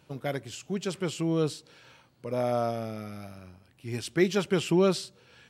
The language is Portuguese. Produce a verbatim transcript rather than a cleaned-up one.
Um cara que escute as pessoas, para que respeite as pessoas